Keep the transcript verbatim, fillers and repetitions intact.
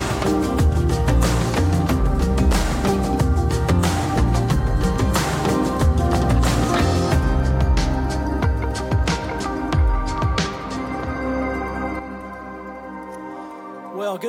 Well, good.